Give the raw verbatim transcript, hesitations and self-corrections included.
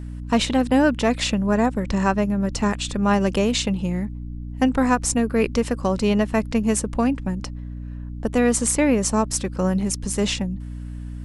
I should have no objection whatever to having him attached to my legation here, and perhaps no great difficulty in effecting his appointment, but there is a serious obstacle in his position.